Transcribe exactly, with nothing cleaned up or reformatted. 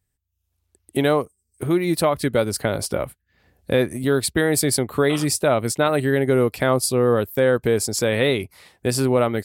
you know, who do you talk to about this kind of stuff? Uh, you're experiencing some crazy stuff. It's not like you're going to go to a counselor or a therapist and say, hey, this is what I'm